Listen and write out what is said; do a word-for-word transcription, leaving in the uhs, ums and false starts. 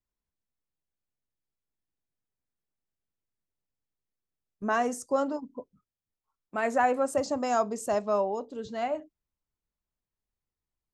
Mas quando, mas aí vocês também observam outros, né?